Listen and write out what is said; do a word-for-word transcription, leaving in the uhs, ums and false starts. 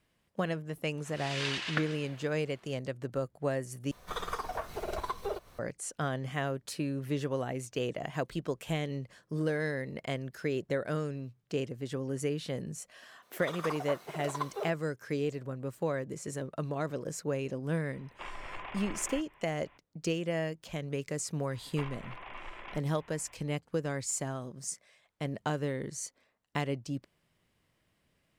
One of the things that I really enjoyed at the end of the book was the on how to visualize data, how people can learn and create their own data visualizations. For anybody that hasn't ever created one before, this is a, a marvelous way to learn. You state that data can make us more human and help us connect with ourselves and others at a deep